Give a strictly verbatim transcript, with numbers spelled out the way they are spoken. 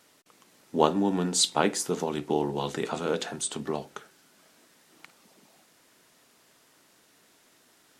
One woman spikes the volleyball while the other attempts to block.